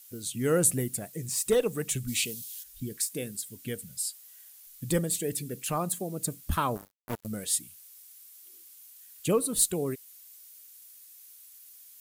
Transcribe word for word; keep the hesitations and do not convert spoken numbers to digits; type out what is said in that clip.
Years later, instead of retribution, he extends forgiveness, demonstrating the transformative power of mercy. Joseph's story